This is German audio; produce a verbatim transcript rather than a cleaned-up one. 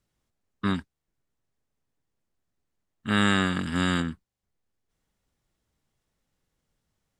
Mm, mm, mm.